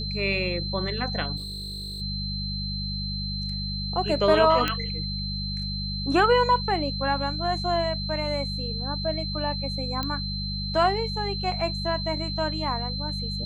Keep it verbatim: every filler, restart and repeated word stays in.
que ponen la trama Ok, y todo lo que pero ocurre. yo vi una película, hablando de eso de predecir, una película que se llama, ¿tú has visto de que extraterritorial, algo así, sí?